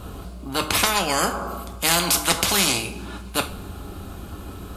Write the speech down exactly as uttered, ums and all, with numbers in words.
the power and the plea. The